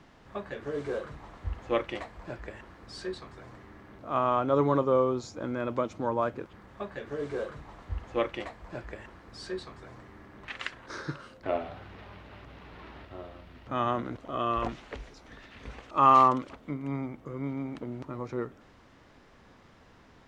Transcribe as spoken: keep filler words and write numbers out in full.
Okay, very good. It's working. Okay. Say something. Uh, another one of those, and then a bunch more like it. Okay, very good. It's working. Okay. Say something. uh, um, um, um, um, mm, mm, mm,